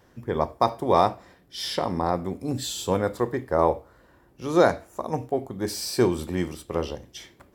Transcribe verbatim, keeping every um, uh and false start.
pela Patuá, chamado Insônia Tropical. José, fala um pouco desses seus livros pra gente.